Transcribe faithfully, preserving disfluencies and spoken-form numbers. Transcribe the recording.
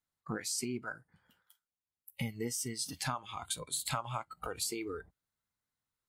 or a saber. And this is the tomahawk. So it's a tomahawk or the saber.